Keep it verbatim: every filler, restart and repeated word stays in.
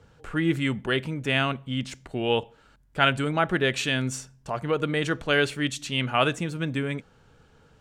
preview, breaking down each pool, kind of doing my predictions, talking about the major players for each team, how the teams have been doing.